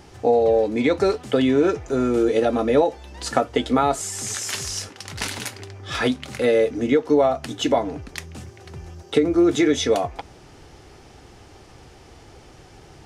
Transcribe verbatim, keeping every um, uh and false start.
魅力という枝豆を使っていきます。はい、えー、魅力はいちばん、天狗印は